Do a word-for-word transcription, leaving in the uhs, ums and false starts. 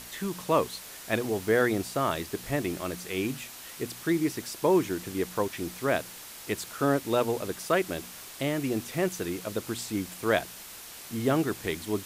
too close, and it will vary in size depending on its age, its previous exposure to the approaching threat, its current level of excitement, and the intensity of the perceived threat. Younger pigs will